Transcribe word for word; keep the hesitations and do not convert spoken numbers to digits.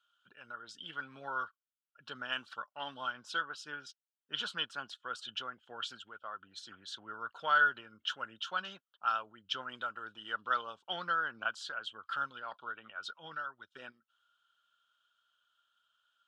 and there was even more demand for online services, it just made sense for us to join forces with R B C. So we were acquired in twenty twenty. Uh, we joined under the umbrella of owner, and that's as we're currently operating as owner within